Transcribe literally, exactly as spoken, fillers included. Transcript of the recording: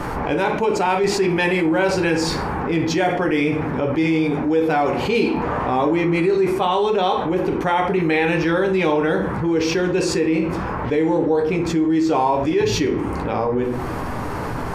And that puts obviously many residents in jeopardy of being without heat. Uh, we immediately followed up with the property manager and the owner, who assured the city they were working to resolve the issue uh, with